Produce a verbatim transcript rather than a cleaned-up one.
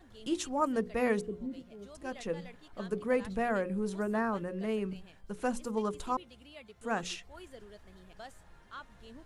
each one that bears the beautiful escutcheon of the great baron whose renown and name the festival of top fresh.